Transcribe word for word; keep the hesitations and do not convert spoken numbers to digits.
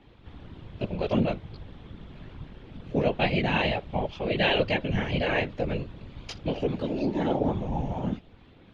แต่ผมก็ต้องแบบพูดออกไปให้ได้ครับบอกเขาให้ได้แล้วแก้ปัญหาให้ได้แต่มันบางคนมันก็งี่เง่าอะหมอ